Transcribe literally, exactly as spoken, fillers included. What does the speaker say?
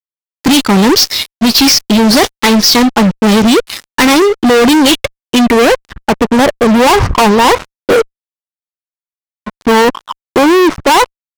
three columns, which is user timestamp and query, and I am loading it into a particular O auth column. So O is the